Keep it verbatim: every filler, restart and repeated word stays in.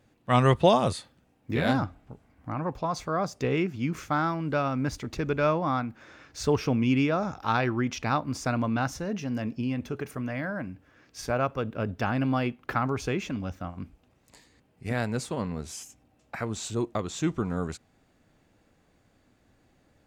Round of applause. Yeah. yeah. Round of applause for us. Dave, you found uh, Mister Thibodeau on social media. I reached out and sent him a message, and then Ian took it from there and set up a, a dynamite conversation with him. Yeah, and this one was, I was so, I was super nervous.